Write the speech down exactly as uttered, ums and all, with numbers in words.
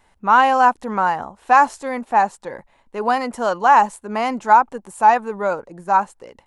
Mile after mile, faster and faster, they went until at last the man dropped at the side of the road, exhausted.